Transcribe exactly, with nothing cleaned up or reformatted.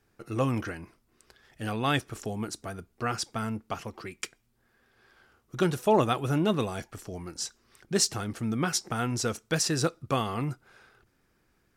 at Lohengrin in a live performance by the brass band Battle Creek. We're going to follow that with another live performance, this time from the massed bands of Bess's Up Barn,